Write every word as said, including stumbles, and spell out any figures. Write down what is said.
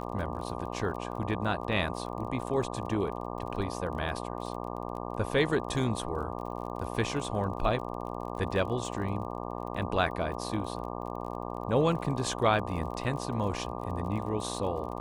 members of the church who did not dance would be forced to do it to please their masters. The favorite tunes were The Fisher's Hornpipe, The Devil's Dream, and Black-Eyed Susan. No one can describe the intense emotion in the Negro's soul